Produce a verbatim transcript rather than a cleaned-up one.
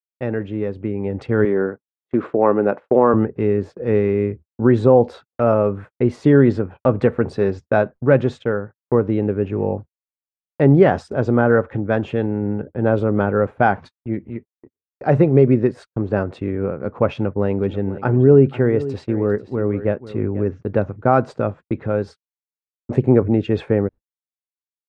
energy as being anterior to form, and that form is a result of a series of, of differences that register for the individual. And yes, as a matter of convention and as a matter of fact, you, you I think maybe this comes down to a, a question of language, and I'm really curious really to see curious where, to see where we get where to we get. with the death of God stuff, because I'm thinking of Nietzsche's famous